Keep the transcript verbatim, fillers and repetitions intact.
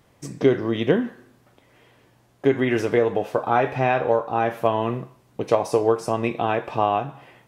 Goodreader. Goodreader is available for iPad or iPhone, which also works on the iPod.